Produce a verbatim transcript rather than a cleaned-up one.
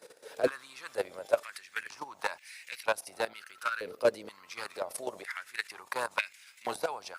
الذي جد بمنطقة جبل جلود إثر اصطدام قطار قادم من جهة كارفور بحافلة ركاب مزدوجة